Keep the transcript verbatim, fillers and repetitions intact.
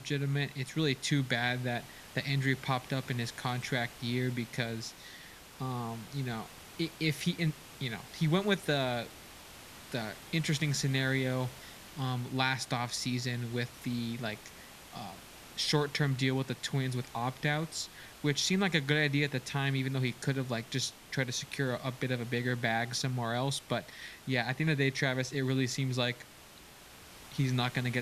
legitimate. It's really too bad that the injury popped up in his contract year because, um, you know, if he, in, you know, he went with the the interesting scenario um, last off season with the like uh, short-term deal with the Twins with opt-outs, which seemed like a good idea at the time, even though he could have like just tried to secure a, a bit of a bigger bag somewhere else. But yeah, at the end of the day, Travis, it really seems like he's not going to get